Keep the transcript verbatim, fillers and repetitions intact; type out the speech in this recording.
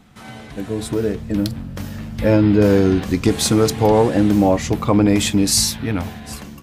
That goes with it, you know. And uh, the Gibson Les Paul and the Marshall combination is, you know,